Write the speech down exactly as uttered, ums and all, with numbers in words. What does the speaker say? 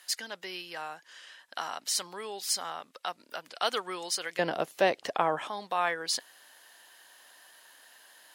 It's going to be uh, uh, some rules, uh, uh, other rules that are going to affect our home buyers.